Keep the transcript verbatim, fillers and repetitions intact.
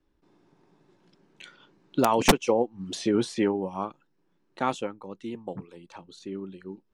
鬧出咗唔少笑話，加上嗰啲無厘頭笑料